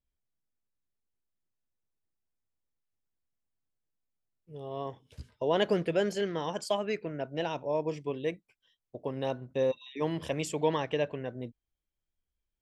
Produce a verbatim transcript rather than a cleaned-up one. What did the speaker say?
اه، هو انا كنت بنزل مع واحد صاحبي، كنا بنلعب اه بوش بول ليج، وكنا ب- يوم خميس وجمعة كده كنا بن